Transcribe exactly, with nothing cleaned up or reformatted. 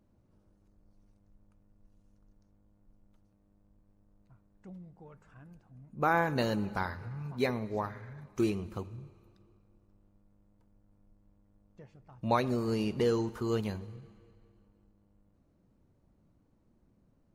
Ba nền tảng văn hóa truyền thống, mọi người đều thừa nhận.